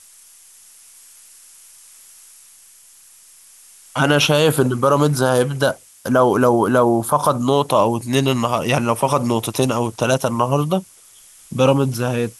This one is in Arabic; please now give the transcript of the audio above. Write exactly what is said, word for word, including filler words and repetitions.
انا شايف ان بيراميدز هيبدأ، لو لو لو فقد نقطة او اتنين النهارده، يعني لو فقد نقطتين او ثلاثة النهارده، بيراميدز هيت